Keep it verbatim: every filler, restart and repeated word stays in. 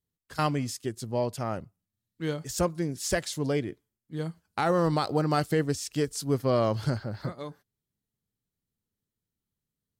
comedy skits of all time. Yeah. It's something sex related. Yeah. I remember my, one of my favorite skits with um. Uh oh.